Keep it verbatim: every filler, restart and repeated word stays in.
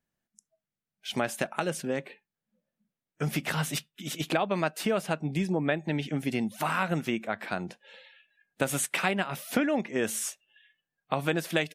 schmeißt er alles weg. Irgendwie krass. Ich, ich, ich glaube, Matthäus hat in diesem Moment nämlich irgendwie den wahren Weg erkannt. Dass es keine Erfüllung ist, auch wenn es vielleicht